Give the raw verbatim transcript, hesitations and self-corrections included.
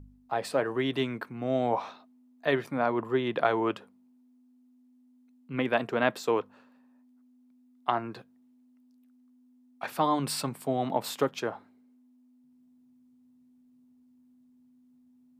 I started reading more. Everything that I would read, I would make that into an episode. And I found some form of structure.